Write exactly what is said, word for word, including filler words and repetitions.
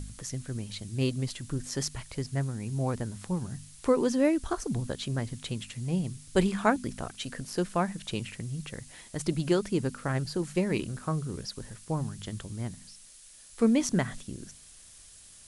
This information made Mister Booth suspect his memory more than the former, for it was very possible that she might have changed her name, but he hardly thought she could so far have changed her nature as to be guilty of a crime so very incongruous with her former gentle manners. For Miss Matthews,